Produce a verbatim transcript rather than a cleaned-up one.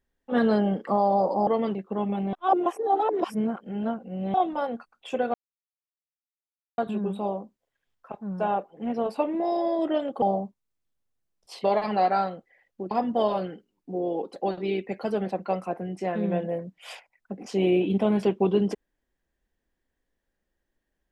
그러면은 어 어 그러면 네 그러면은 한 번만 각출해 음. 가지고서 음. 각자 해서 선물은 거 너랑 나랑 뭐 한번 뭐 어디 백화점을 잠깐 가든지 음. 아니면은 같이 인터넷을 보든지